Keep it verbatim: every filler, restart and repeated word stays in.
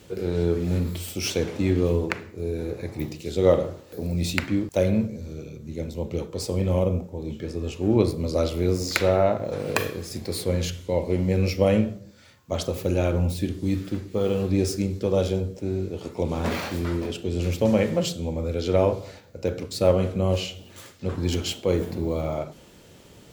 uh, muito suscetível uh, a críticas. Agora, o município tem, uh, digamos, uma preocupação enorme com a limpeza das ruas, mas às vezes já uh, situações que correm menos bem, basta falhar um circuito para no dia seguinte toda a gente reclamar que as coisas não estão bem, mas de uma maneira geral, até porque sabem que nós, no que diz respeito à